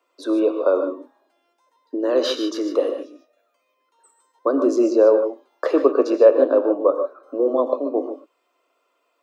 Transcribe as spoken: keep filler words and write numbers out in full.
zo ya faru na rashin jin daɗi wanda zai jawo kai baka ji daɗin abin ba, mu ma kuma ba mu